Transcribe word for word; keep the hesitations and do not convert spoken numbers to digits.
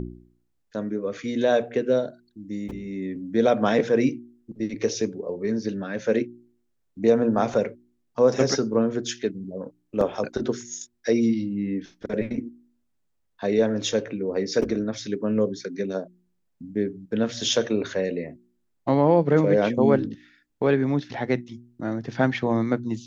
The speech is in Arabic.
كان بيبقى فيه لاعب كده بي... بيلعب معاه فريق بيكسبه، او بينزل معاه فريق بيعمل معاه فرق. هو تحس ابراهيموفيتش كده، لو لو حطيته في اي فريق هيعمل شكل وهيسجل نفس الاجوان اللي هو بيسجلها ب... بنفس الشكل الخيالي يعني. هو هو ابراهيموفيتش هو فيعني ال... هو اللي بيموت في الحاجات دي، ما, ما تفهمش هو مبني